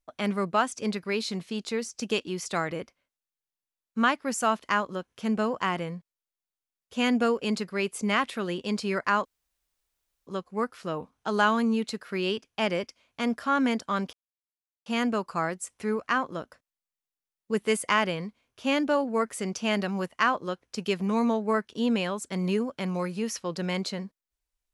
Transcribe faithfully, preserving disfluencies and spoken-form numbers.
and robust integration features to get you started. Microsoft Outlook Canbo add-in. Canbo integrates naturally into your Outlook workflow, allowing you to create, edit, and comment on Canbo cards through Outlook. With this add-in, Canbo works in tandem with Outlook to give normal work emails a new and more useful dimension.